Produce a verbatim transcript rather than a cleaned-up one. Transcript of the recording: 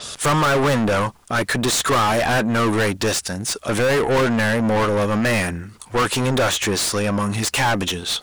From my window I could descry, at no great distance, a very ordinary mortal of a man, working industriously among his cabbages.